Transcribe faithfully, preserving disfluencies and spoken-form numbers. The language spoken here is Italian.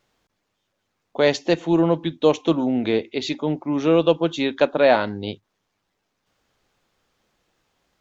Queste furono piuttosto lunghe e si conclusero dopo circa tre anni.